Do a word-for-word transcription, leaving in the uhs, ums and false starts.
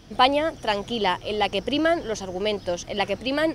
Campaña tranquila, en la que priman los argumentos, en la que priman